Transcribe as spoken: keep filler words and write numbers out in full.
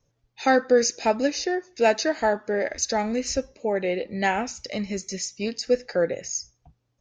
Harper's publisher, Fletcher Harper, strongly supported Nast in his disputes with Curtis.